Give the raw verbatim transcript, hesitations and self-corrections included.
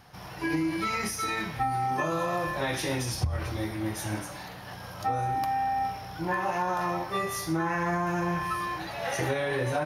It used to be love, and I changed this part to make it make sense. But now it's math. So there it is.